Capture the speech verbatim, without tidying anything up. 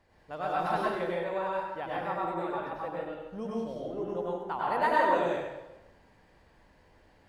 แล้วก็สามารถเลือกเองได้ว่าอยากให้ภาพนี้มาทับเป็นรูปหงส์รูปนกเต่าได้ได้เลย